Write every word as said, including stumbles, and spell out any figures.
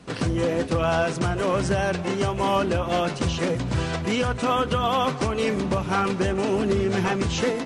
خیه تو از من و زردی و مال آتیشه، بیا تا دعا کنیم با هم بمونیم همیشه.